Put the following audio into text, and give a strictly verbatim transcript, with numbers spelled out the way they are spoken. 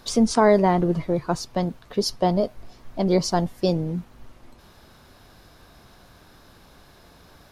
She lives in Saarland with her husband Chris Bennett and their son Finn.